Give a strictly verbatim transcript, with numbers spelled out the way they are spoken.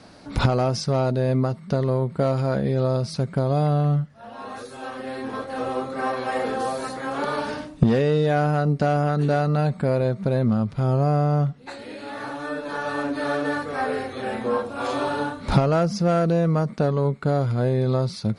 Phalasvade mattalokaha ila sakala Yeya hanta handana kare prema phala Phalasvade mattalokaha ila sakala